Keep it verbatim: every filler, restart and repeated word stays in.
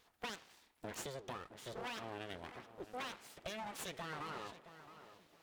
She's a dog. She's not going anywhere. Even if she got out,